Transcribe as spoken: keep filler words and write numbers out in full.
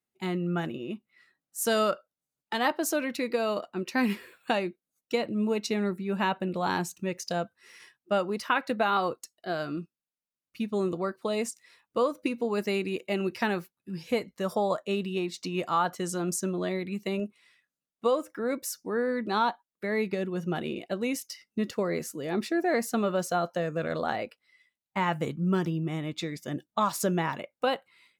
and money. So an episode or two ago, I'm trying to I get which interview happened last mixed up, but we talked about um, people in the workplace, both people with A D, and we kind of hit the whole A D H D autism similarity thing. Both groups were not very good with money, at least notoriously. I'm sure there are some of us out there that are like avid money managers and awesome at it, but